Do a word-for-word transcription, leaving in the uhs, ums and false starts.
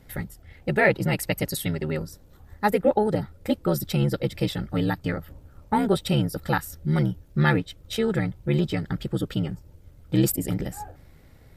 Friends, a bird is not expected to swim with the whales. As they grow older, click goes the chains of education or a lack thereof. On goes chains of class, money, marriage, children, religion, and people's opinions. The list is endless.